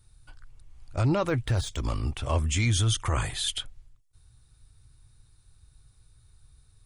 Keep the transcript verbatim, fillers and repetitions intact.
Another testament of Jesus Christ.